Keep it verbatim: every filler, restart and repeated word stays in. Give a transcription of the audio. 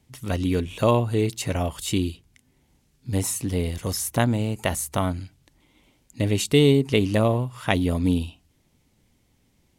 ولی الله چراغچی مثل رستم دستان. نوشته لیلا خیامی.